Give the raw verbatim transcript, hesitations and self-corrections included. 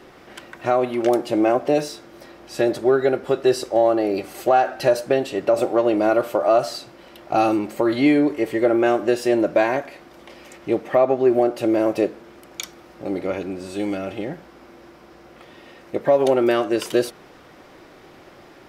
how you want to mount this. Since we're going to put this on a flat test bench, it doesn't really matter for us. Um, for you, if you're going to mount this in the back, you'll probably want to mount it, let me go ahead and zoom out here. You'll probably want to mount this this